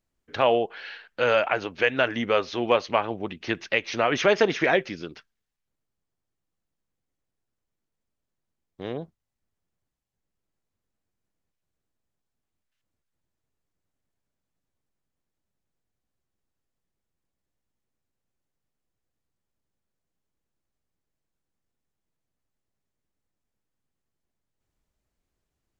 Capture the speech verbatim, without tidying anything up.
Tau. Äh, also wenn dann lieber sowas machen, wo die Kids Action haben. Ich weiß ja nicht, wie alt die sind. Hm?